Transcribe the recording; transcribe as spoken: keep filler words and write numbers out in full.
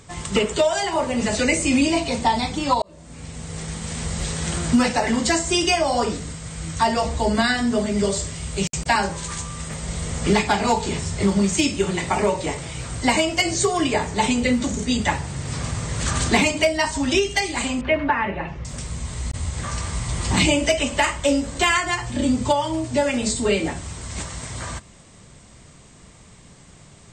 de todas las organizaciones civiles que están aquí hoy. Nuestra lucha sigue hoy a los comandos en los estados, en las parroquias, en los municipios, en las parroquias. La gente en Zulia, la gente en Tucupita, la gente en La Zulita y la gente en Vargas. La gente que está en cada rincón de Venezuela.